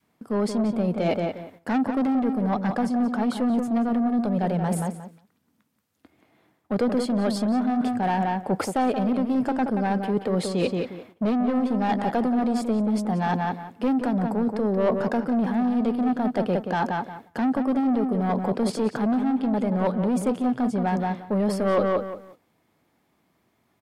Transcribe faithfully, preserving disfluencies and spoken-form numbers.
を占めていて、韓国電力の赤字の解消につながるものとみられます。おととしの下半期から国際エネルギー価格が急騰し、燃料費が高止まりしていましたが、原価の高騰を価格に反映できなかった結果、韓国電力の今年上半期までの累積赤字はおよそ